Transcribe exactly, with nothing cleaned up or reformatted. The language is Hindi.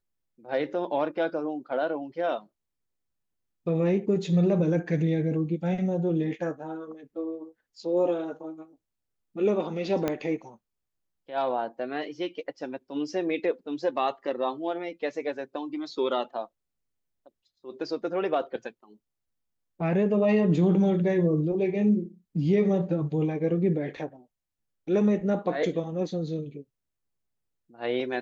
भाई तो और क्या करूं, खड़ा रहूं क्या? तो भाई कुछ मतलब अलग कर लिया करो कि भाई मैं तो लेटा था, मैं तो सो रहा था, मतलब हमेशा बैठा ही था। क्या बात है, मैं ये अच्छा, मैं तुमसे मीट तुमसे बात कर रहा हूँ और मैं कैसे कह सकता हूँ कि मैं सो रहा था? अब सोते सोते थोड़ी बात कर सकता हूँ। अरे तो भाई अब झूठ मूठ का ही बोल दो, लेकिन ये मत बोला करो कि बैठा था। मतलब मैं इतना पक भाई चुका हूँ ना सुन सुन के। भाई मैं